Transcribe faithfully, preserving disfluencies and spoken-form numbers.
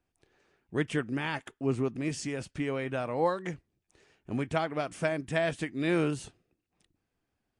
Richard Mack was with me, C S P O A dot org, and we talked about fantastic news.